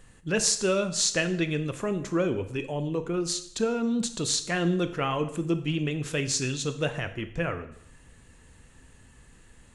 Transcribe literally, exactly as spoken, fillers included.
Lester, standing in the front row of the onlookers, turned to scan the crowd for the beaming faces of the happy parents.